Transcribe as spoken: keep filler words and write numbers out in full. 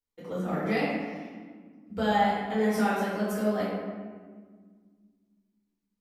like, lethargic, but and then so I was like, "Let's go, like"